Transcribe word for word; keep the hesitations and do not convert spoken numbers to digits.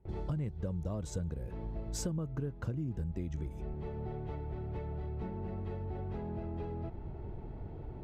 અને દમદાર સંગ્રહ સમગ્ર ખલીલ ધનતેજવી।